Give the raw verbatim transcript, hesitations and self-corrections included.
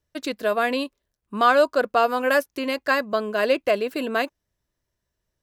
चित्रवाणी, माळो करपावांगडाच तिणें कांय बंगाली टेलिफिल्मांय